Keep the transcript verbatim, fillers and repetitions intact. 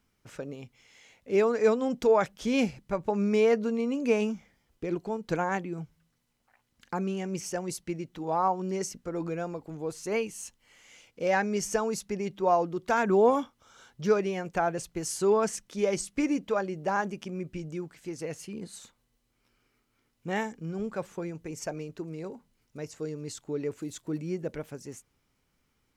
Fanny, eu, eu não estou aqui para pôr medo em ninguém. Pelo contrário, a minha missão espiritual nesse programa com vocês é a missão espiritual do tarô, de orientar as pessoas, que é a espiritualidade que me pediu que fizesse isso. Né? Nunca foi um pensamento meu, mas foi uma escolha. Eu fui escolhida para fazer